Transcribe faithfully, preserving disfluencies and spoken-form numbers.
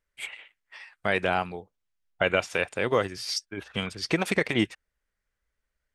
Vai dar, amor. Vai dar certo. Eu gosto desses, desses filmes. Que não fica aquele.